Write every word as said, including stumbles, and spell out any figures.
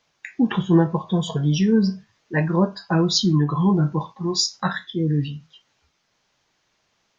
Outre son importance religieuse, la grotte a aussi une grande importance archéologique.